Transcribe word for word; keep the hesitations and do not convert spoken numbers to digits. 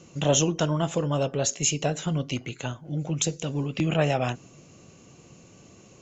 resulta en una forma de plasticitat fenotípica, un concepte evolutiu rellevant.